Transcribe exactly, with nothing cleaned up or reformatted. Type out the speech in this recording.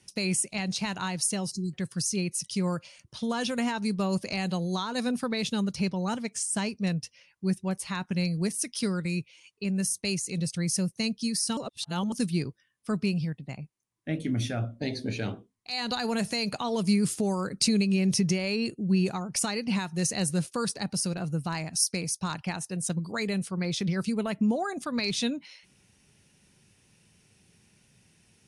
Space and Chad Ives, Sales Director for C eight Secure. Pleasure to have you both, and a lot of information on the table, a lot of excitement with what's happening with security in the space industry. So thank you so much, both of you, for being here today. Thank you, Michelle. Thanks, Michelle. And I want to thank all of you for tuning in today. We are excited to have this as the first episode of the Via Space podcast, and some great information here. If you would like more information,